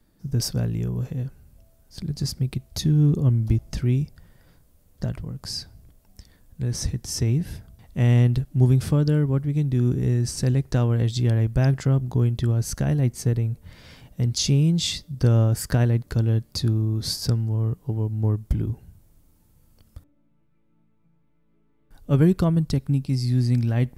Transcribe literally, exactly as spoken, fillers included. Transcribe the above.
this value over here. So let's just make it two or maybe three. That works. Let's hit save. And moving further, what we can do is select our H D R I backdrop, go into our skylight setting and change the skylight color to somewhere over more blue. A very common technique is using light